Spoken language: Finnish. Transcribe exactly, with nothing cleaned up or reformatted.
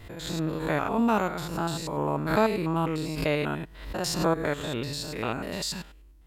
lukea omaa rakas naispuolueemme kaikin mahdollisin keinoin tässä poikkeuksellisessa tilanteessa.